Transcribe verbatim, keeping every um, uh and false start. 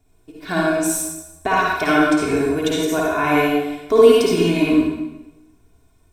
comes back down to, which is what I believe to be